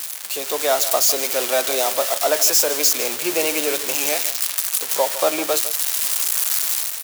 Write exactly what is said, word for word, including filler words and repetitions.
खेतों के आसपास से निकल रहा है तो यहाँ पर अलग से सर्विस लेन भी देने की ज़रूरत नहीं है। तो प्रॉपरली बस